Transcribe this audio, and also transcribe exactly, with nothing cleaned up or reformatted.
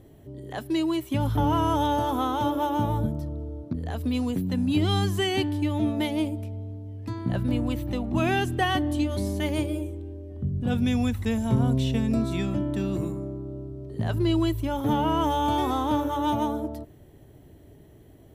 Love me with your heart. Love me with the music you make. Love me with the words that you say. Love me with the actions you do. Love me with your heart.